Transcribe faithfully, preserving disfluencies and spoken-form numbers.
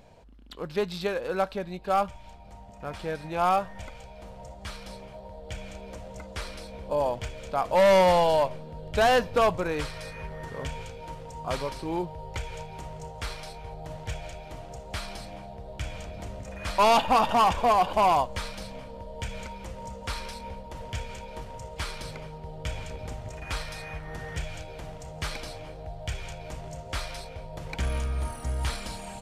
odwiedzić lakiernika. Lakiernia. O, ta, o, to jest dobry. No. Albo tu. O, ho, ho, ho, ho.